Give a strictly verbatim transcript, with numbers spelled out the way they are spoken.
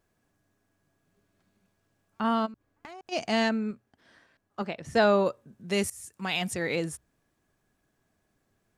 Um, I am okay, so this my answer is